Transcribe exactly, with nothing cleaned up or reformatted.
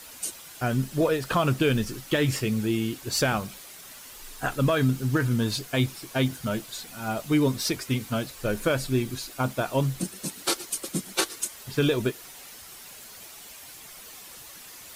And what it's kind of doing is it's gating the, the sound. At the moment, the rhythm is eighth, eighth notes. Uh, we want sixteenth notes. So firstly, we'll add that on. It's a little bit.